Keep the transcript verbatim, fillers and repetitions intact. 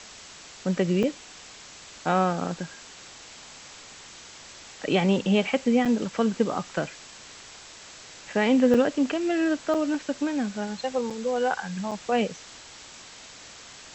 وأنت كبير؟ اه تخ- يعني هي الحتة دي عند الأطفال بتبقى أكتر. فأنت دلوقتي مكمل تطور نفسك منها، فأنا شايفة الموضوع لأ، اللي هو كويس.